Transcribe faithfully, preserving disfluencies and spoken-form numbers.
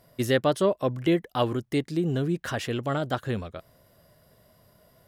इझॅपाचो update आवृत्तेंतलीं नवीं खाशेलपणां दाखय म्हाका.